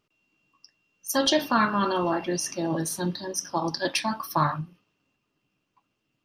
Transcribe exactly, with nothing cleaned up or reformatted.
Such a farm on a larger scale is sometimes called a truck farm.